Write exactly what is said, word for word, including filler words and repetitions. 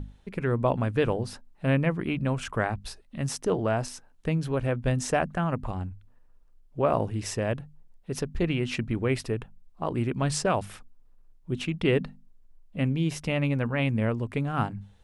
particular about my victuals, and I never eat no scraps, and still less things what have been sat down upon. Well, he said, it's a pity it should be wasted. I'll eat it myself. Which he did, and me standing in the rain there looking on.